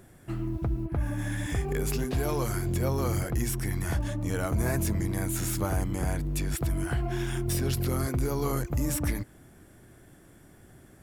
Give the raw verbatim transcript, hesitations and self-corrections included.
Если делаю, делаю искренне. Не равняйте меня со своими артистами. Все, что я делаю, искренне.